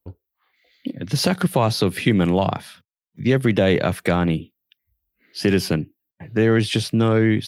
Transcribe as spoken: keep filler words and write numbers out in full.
Yeah, the sacrifice of human life, the everyday Afghani citizen, there is just no